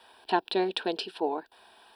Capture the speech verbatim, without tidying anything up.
Chapter twenty-four.